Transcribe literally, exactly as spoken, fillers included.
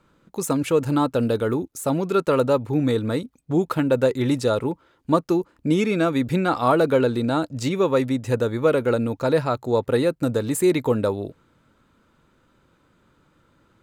ನಾಲ್ಕು ಸಂಶೋಧನಾ ತಂಡಗಳು ಸಮುದ್ರತಳದ ಭೂಮೇಲ್ಮೈ, ಭೂಖಂಡದ ಇಳಿಜಾರು ಮತ್ತು ನೀರಿನ ವಿಭಿನ್ನ ಆಳಗಳಲ್ಲಿನ ಜೀವವೈವಿಧ್ಯದ ವಿವರಗಳನ್ನು ಕಲೆಹಾಕುವ ಪ್ರಯತ್ನದಲ್ಲಿ ಸೇರಿಕೊಂಡವು.